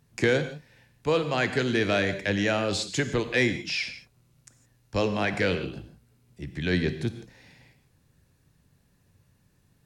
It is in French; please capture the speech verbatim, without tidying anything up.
que Paul Michael Lévesque, alias Triple H. Paul Michael. Et puis là, il y a tout...